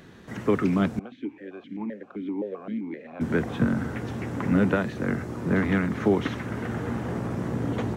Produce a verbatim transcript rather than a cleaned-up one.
I thought we might miss you here this morning because of all the rain we had, but uh, no dice, they're, they're here in force.